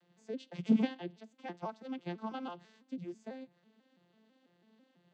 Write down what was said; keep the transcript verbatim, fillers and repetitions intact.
Switch. I just can't talk to them. I can't call my mom. Did you say?